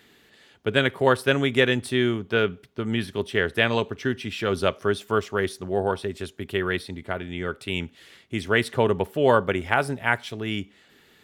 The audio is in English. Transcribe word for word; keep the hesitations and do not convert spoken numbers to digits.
But then, of course, then we get into the, the musical chairs. Danilo Petrucci shows up for his first race, the Warhorse H S B K Racing Ducati New York team. He's raced COTA before, but he hasn't actually